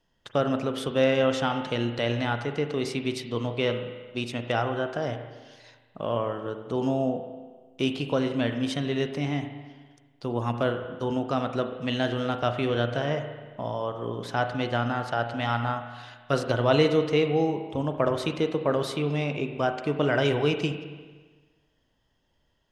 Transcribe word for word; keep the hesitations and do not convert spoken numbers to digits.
पर मतलब सुबह और शाम टहल टहलने आते थे, तो इसी बीच दोनों के बीच में प्यार हो जाता है, और दोनों एक ही कॉलेज में एडमिशन ले लेते हैं। तो वहाँ पर दोनों का मतलब मिलना जुलना काफ़ी हो जाता है, और साथ में जाना साथ में आना। बस घर वाले जो थे वो दोनों पड़ोसी थे, तो पड़ोसियों में एक बात के ऊपर लड़ाई हो गई थी।